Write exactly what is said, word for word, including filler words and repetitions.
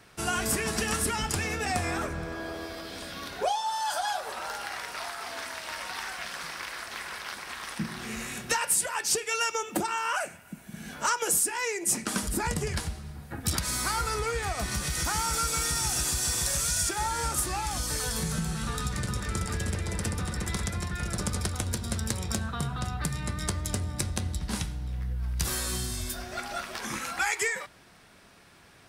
That's right, sugar lemon pie. I'm a saint. Thank you. Hallelujah. Hallelujah. Show us love. Thank you.